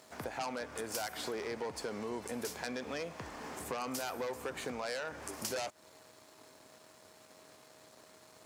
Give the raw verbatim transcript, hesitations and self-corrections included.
The helmet is actually able to move independently from that low friction layer. The